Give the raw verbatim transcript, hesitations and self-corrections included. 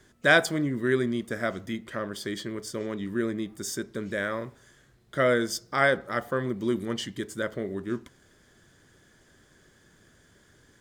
That's when you really need to have a deep conversation with someone. You really need to sit them down, because I, I firmly believe once you get to that point where you're